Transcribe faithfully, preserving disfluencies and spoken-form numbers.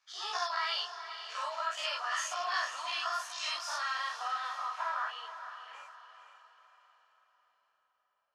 के तपाईँ रोबोटले वास्तवमा रुबिकस क्युब समाधान गर्न सक्छ?